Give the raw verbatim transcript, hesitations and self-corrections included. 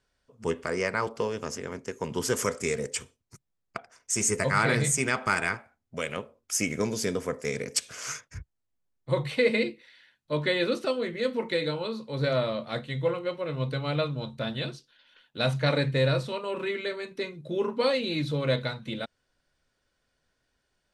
Voy para allá en auto y básicamente conduce fuerte y derecho. Si se te acaba Ok, la benzina, para. Bueno, sigue conduciendo fuerte y derecho. ok, ok, eso está muy bien porque digamos, o sea, aquí en Colombia por el mismo tema de las montañas, las carreteras son horriblemente en curva y sobre acantilados.